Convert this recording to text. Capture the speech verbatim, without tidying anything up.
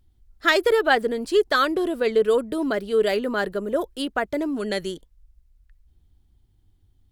హైదరాబాదు నుంచి తాండూర వెళ్ళు రోడ్డు మరియు రైలు మార్గములో ఈ పట్టణం ఉన్నది.